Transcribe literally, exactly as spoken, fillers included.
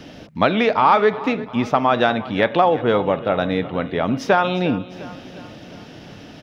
మళ్ళీ ఆ వ్యక్తి ఈ సమాజానికి ఎట్లా ఉపయోగపడతాడనేటువంటి అంశాలని